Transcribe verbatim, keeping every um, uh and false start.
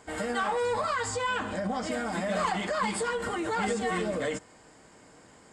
老有话声，哎，话声啦，哎，各会喘气话声。